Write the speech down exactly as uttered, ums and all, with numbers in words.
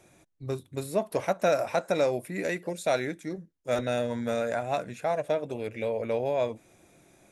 بز- بالظبط. وحتى حتى لو في اي كورس على اليوتيوب، انا ما- مش هعرف اخده غير لو لو هو